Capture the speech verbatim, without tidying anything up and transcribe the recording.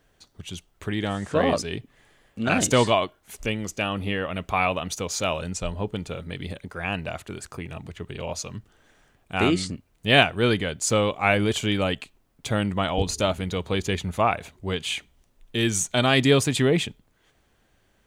which is pretty darn crazy. Nice. I still got things down here on a pile that I'm still selling, so I'm hoping to maybe hit a grand after this cleanup, which will be awesome. Um, Decent. Yeah, really good. So I literally like turned my old stuff into a PlayStation five, which is an ideal situation.